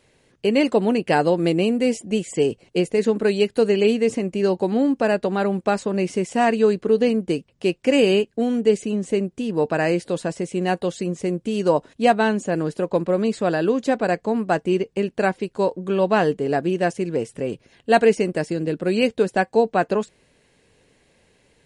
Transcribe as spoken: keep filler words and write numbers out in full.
En el comunicado, Menéndez dice, este es un proyecto de ley de sentido común para tomar un paso necesario y prudente que cree un desincentivo para estos asesinatos sin sentido y avanza nuestro compromiso a la lucha para combatir el tráfico global de la vida silvestre. La presentación del proyecto está copatrocinada